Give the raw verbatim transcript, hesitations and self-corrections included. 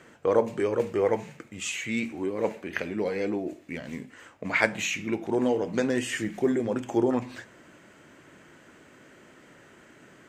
يا رب يا رب يا رب يشفيه، ويا رب يخلي له عياله يعني، ومحدش يجيله كورونا، وربنا يشفي كل مريض كورونا.